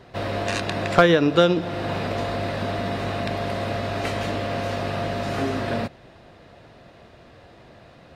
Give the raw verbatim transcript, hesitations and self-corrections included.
开眼灯。